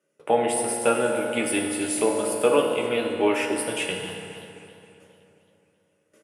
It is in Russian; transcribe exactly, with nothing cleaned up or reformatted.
Помощь со стороны других заинтересованных сторон имеет большее значение.